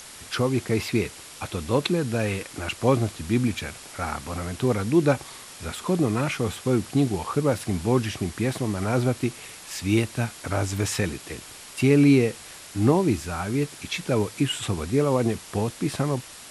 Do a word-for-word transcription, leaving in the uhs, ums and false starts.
čovjeka i svijet, a to dotle da je naš poznati bibličar Fra Bonaventura Duda za shodno našao svoju knjigu o hrvatskim božićnim pjesmama nazvati Svijeta razveselitelj. Cijeli je Novi Zavjet i čitavo Isusovo djelovanje potpisano